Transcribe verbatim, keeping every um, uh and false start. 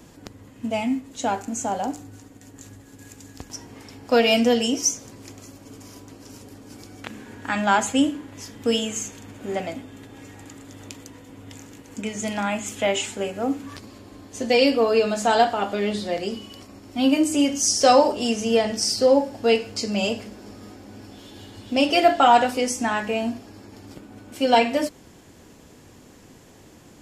then chaat masala, coriander leaves, and lastly squeeze lemon. Gives a nice fresh flavor. So there you go, your masala papad is ready. And you can see it's so easy and so quick to make. Make it a part of your snacking. If you like this